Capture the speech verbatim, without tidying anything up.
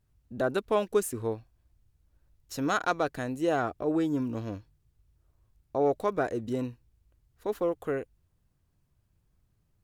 Dadepɔnkɔ si hɔ. Kyima aba kanea a ɔwɔ enyim no ho. Ɔwɔ kɔba ebien. Fofor kor.